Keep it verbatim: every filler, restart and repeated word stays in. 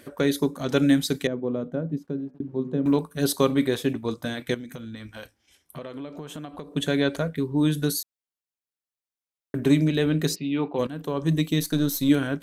आपका इसको other name से क्या बोला था, इसका जिसे बोलते हैं हम लोग एस्कॉर्बिक एसिड बोलते हैं, केमिकल नेम है। और अगला क्वेश्चन आपका पूछा गया था कि who is the dream eleven के सीईओ कौन है। तो अभी देखिए इसका जो सीईओ है